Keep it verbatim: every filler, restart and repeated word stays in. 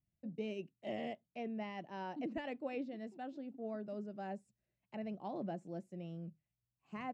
big uh, in that uh, in that equation, especially for those of us, and I think all of us listening, have